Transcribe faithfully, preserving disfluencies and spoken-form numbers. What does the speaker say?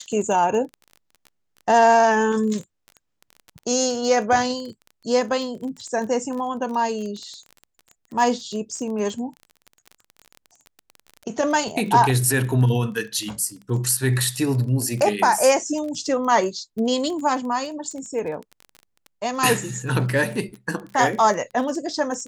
pesquisar, um, e, e, é bem, e é bem interessante, é assim uma onda mais, mais gypsy mesmo. E também, o que é que tu ah, queres dizer com uma onda gypsy? Para eu perceber que estilo de música epá, é esse? É assim um estilo mais Nininho Vaz Maia, mas sem ser ele. É mais isso. Ok, okay. Tá, olha, a música chama-se